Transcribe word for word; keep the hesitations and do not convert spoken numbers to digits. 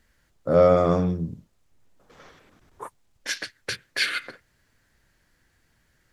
Ähm,